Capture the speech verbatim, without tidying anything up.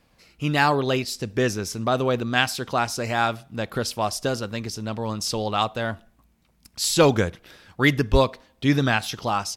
he now relates to business. And by the way, the masterclass they have that Chris Voss does, I think it's the number one sold out there. So good. Read the book, do the masterclass.